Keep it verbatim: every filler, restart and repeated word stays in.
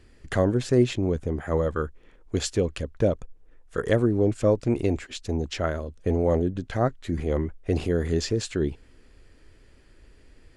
Conversation with him, however, was still kept up, for everyone felt an interest in the child and wanted to talk to him and hear his history.